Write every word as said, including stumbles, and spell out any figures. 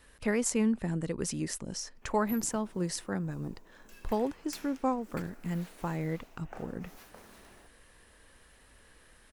Carrie soon found that it was useless, tore himself loose for a moment, pulled his revolver, and fired upward.